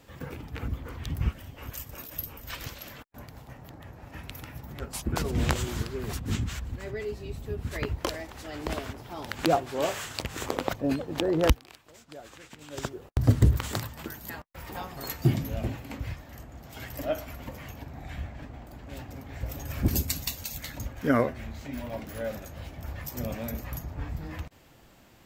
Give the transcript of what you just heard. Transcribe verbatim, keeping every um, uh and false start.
Everybody's used to a crate, correct, when no one's home. Yeah. What? And they had, yeah, just when they... Yeah. That, you know, you see one of them grabbing it. You know what I mean?